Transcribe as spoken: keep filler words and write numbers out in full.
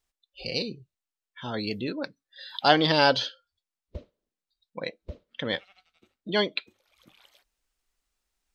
Hey, how are you doing? I only had... Wait, come here. Yoink!